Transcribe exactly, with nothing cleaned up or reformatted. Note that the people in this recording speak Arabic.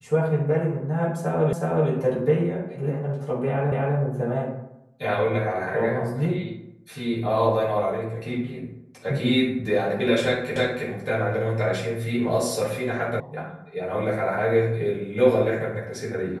مش واخد بالي منها بسبب بسبب التربية اللي احنا متربيين عليها من زمان. يعني اقول لك على فاهم حاجه قصدي؟ في في اه الله ينور عليك، اكيد اكيد اكيد، يعني بلا شك شك المجتمع اللي انا وانت عايشين فيه مأثر فينا حتى. يعني يعني اقول لك على حاجه، اللغه اللي احنا بنكتسبها دي